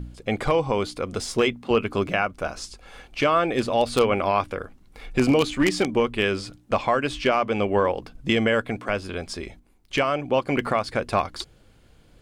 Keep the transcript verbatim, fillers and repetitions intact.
and co-host of the Slate Political Gabfest. John is also an author. His most recent book is The Hardest Job in the World, The American Presidency. John, welcome to Crosscut Talks.